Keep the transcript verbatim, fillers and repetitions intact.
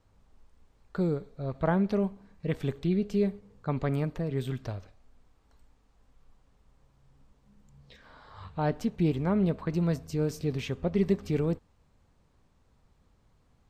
к параметру Reflectivity компонента результата. А теперь нам необходимо сделать следующее: подредактировать